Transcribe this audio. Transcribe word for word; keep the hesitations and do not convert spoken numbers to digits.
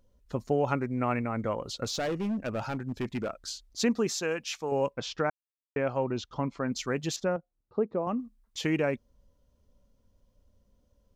for four hundred ninety-nine dollars, a saving of one hundred fifty bucks. Simply search for Australian Shareholders Conference Register, click on two-day